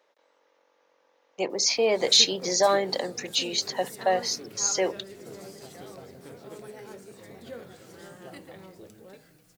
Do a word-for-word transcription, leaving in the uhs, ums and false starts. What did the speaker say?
It was here that she designed and produced her first silk.